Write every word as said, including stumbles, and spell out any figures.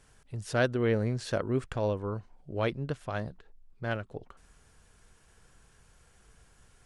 Inside the railings sat Rufe Tolliver, white and defiant, manacled.